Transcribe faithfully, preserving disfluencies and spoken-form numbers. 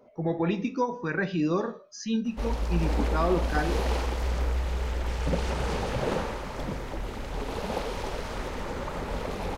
Como político fue regidor, síndico y diputado local.